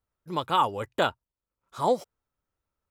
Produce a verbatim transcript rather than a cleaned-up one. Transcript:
म्हाका आवडटा. हांव